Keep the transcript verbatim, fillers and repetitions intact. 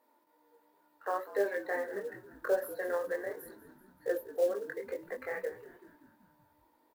After retirement, Kirsten organized his own cricket academy.